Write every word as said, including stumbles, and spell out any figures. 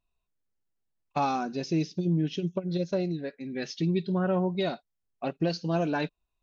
हाँ, जैसे इसमें म्यूचुअल फंड जैसा इन्वेस्टिंग भी तुम्हारा हो गया, और प्लस तुम्हारा लाइफ